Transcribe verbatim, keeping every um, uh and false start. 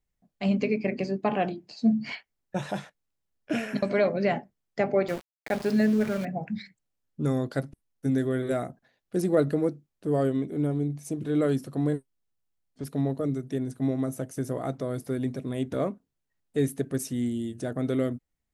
Hay gente que cree que eso es para raritos. No, pero, o sea, te apoyo. Cartoon Network es lo mejor. No, Cartoon Network era, pues igual como tú, obviamente, uno siempre lo he visto como, en- pues como cuando tienes como más acceso a todo esto del internet y todo, este, pues sí, ya cuando lo